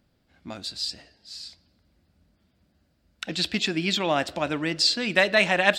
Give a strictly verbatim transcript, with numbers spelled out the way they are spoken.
Moses says. I just picture the Israelites by the Red Sea. They, they had